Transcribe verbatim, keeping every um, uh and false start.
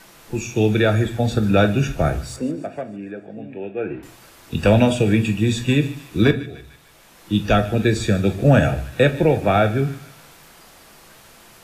sobre a responsabilidade dos pais. Sim, a família como um todo ali. Então, o nosso ouvinte diz que levou e está acontecendo com ela. É provável